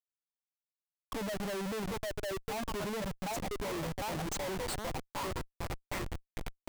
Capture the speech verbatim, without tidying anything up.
com a agraïment com a agraïment podria passar